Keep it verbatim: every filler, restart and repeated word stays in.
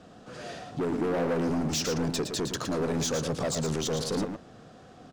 you're, you're already going to be struggling to, to, to come out with any sort of a positive result.